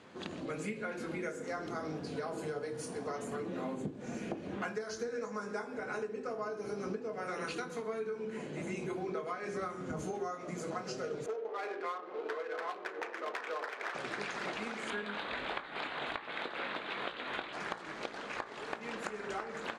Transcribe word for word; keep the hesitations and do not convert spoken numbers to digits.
Man sieht also, wie das Ehrenamt Jahr für Jahr wächst in Bad Frankenhausen. An der Stelle nochmal ein Dank an alle Mitarbeiterinnen und Mitarbeiter der Stadtverwaltung, die wie in gewohnter Weise hervorragend diese Veranstaltung vorbereitet haben und heute Abend verdient sind. Vielen, vielen Dank.